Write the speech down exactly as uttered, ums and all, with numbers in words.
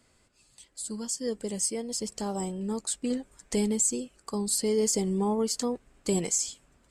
Su base de operaciones estaba en Knoxville, Tennessee, con sedes en Morristown, Tennessee.